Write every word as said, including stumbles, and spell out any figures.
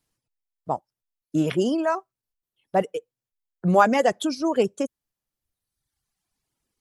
Bon, il rit, là. Ben, eh, Mohamed a toujours été